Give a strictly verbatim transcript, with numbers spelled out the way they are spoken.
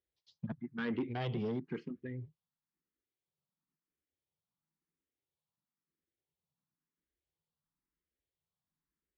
ninety, ninety-eight or something.